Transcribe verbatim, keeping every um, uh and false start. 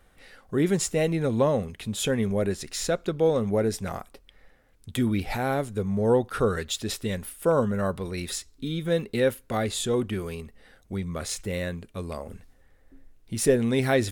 or even standing alone concerning what is acceptable and what is not? Do we have the moral courage to stand firm in our beliefs, even if by so doing we must stand alone? He said in Lehi's